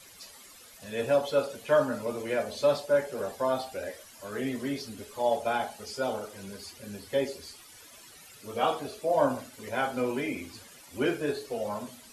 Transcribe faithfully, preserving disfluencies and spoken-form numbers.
And it helps us determine whether we have a suspect or a prospect or any reason to call back the seller in this in these cases. Without this form, we have no leads. With this form,